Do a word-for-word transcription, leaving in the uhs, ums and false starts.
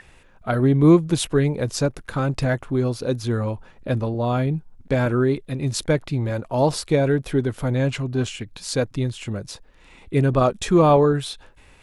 I removed the spring and set the contact wheels at zero, and the line, battery, and inspecting men all scattered through the financial district to set the instruments. In about two hours,